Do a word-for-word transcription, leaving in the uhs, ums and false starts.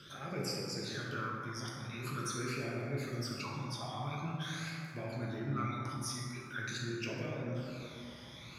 Arbeitslos. Ich habe da, wie gesagt, in elf oder zwölf Jahren angefangen zu jobben und zu arbeiten, war auch mein Leben lang im Prinzip eigentlich nur Jobber und